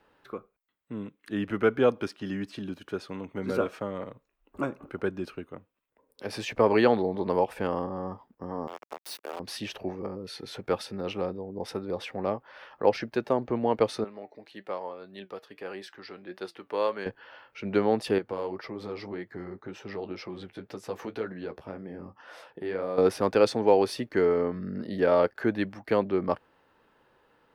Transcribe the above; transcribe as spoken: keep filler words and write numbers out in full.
quoi. Mm. Et il peut pas perdre parce qu'il est utile de toute façon, donc même C'est à ça. la fin, euh, Ouais. il peut pas être détruit, quoi. Et c'est super brillant d'en d'en avoir fait un, un, un psy, je trouve, euh, ce, ce personnage-là, dans, dans cette version-là. Alors, je suis peut-être un peu moins personnellement conquis par euh, Neil Patrick Harris, que je ne déteste pas, mais je me demande s'il n'y avait pas autre chose à jouer que, que ce genre de choses. C'est peut-être sa faute à lui après, mais... euh, et euh, c'est intéressant de voir aussi qu'il n'y a que des bouquins de Mark